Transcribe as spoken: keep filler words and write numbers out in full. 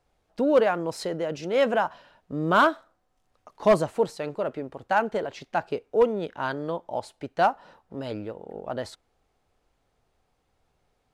hanno sede a Ginevra, ma, cosa forse ancora più importante, è la città che ogni anno ospita, o meglio, adesso